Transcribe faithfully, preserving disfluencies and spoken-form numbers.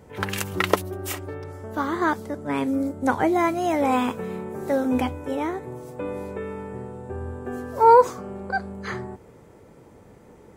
Vỏ hộp được làm nổi lên như là tường gạch gì đó.